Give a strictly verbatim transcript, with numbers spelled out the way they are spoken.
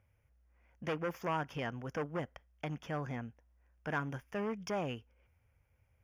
They will flog him with a whip and kill him, but on the third day